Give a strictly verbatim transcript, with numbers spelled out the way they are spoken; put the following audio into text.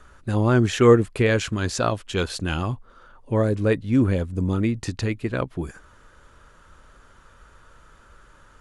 Now I'm short of cash myself just now, or I'd let you have the money to take it up with."